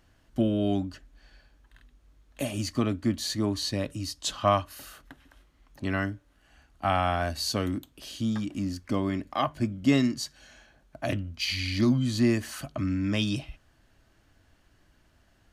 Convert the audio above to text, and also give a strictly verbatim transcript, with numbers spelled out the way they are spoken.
Borg. Yeah, he's got a good skill set. He's tough, you know. Uh, so he is going up against a Joseph May.